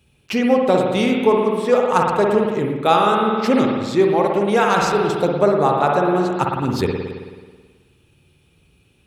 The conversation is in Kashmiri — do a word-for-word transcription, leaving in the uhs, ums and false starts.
چھُ یِمو تصدیٖق کوٚرمُت زِ اَتھ کَتھِ ہُنٛد اِمکان چھُنہٕ زِ موریطانیہ آسہِ مُستقبل واقعاتن منٛز اکھ منزل۔